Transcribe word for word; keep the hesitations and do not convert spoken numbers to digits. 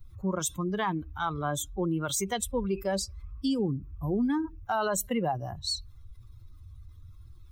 correspondran a les universitats públiques i un o una a les privades.